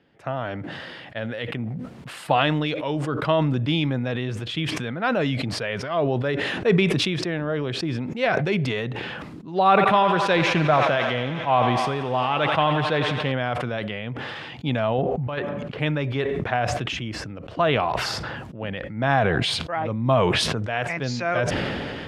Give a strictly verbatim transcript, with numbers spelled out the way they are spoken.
time, and it can finally overcome the demon that is the Chiefs to them. And I know you can say, it's like, oh, well, they, they beat the Chiefs during the regular season. Yeah, they did. A lot of conversation about that game, obviously. A lot of conversation came after that game, you know, but can they get past the Chiefs in the playoffs when it matters right. the most? That's and been so, that's